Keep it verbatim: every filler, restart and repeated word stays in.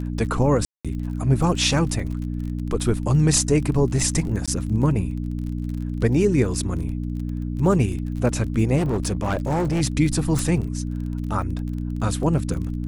decorously and without shouting, but with unmistakable distinctness of money. Benoliel's money. Money that had been able to buy all these beautiful things, and, as one of them,